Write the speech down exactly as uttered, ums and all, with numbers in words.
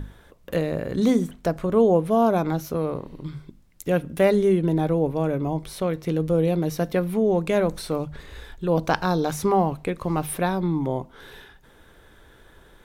Eh, lita på råvaran. Alltså, jag väljer ju mina råvaror med omsorg till att börja med. Så att jag vågar också låta alla smaker komma fram. Och